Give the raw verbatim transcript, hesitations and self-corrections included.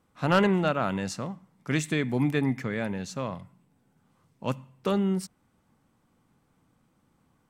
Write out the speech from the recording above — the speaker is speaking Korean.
하나님 나라 안에서 그리스도의 몸된 교회 안에서 어떤